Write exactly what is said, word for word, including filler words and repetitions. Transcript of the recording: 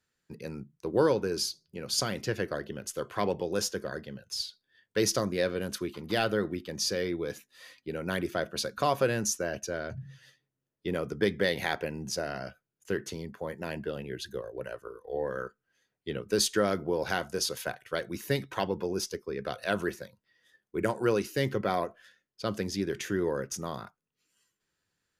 in the world is, you know, scientific arguments. They're probabilistic arguments. Based on the evidence we can gather, we can say with, you know, ninety-five percent confidence that, uh, you know, the Big Bang happened uh, thirteen point nine billion years ago or whatever, or, you know, this drug will have this effect, right? We think probabilistically about everything. We don't really think about something's either true or it's not.